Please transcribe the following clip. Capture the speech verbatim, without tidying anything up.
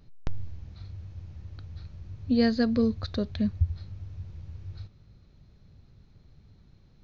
я забыл кто ты